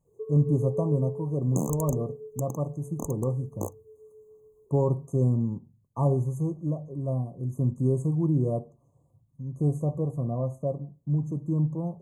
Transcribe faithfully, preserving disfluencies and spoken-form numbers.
empieza también a coger mucho valor la parte psicológica, porque a veces la, la, el sentido de seguridad que esta persona va a estar mucho tiempo